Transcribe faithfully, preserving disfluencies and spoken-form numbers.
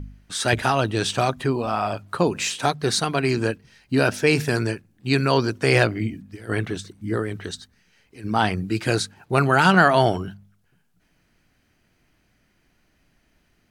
psychologist, talk to a coach, talk to somebody that you have faith in, that you know that they have their interest, your interest in mind. Because when we're on our own,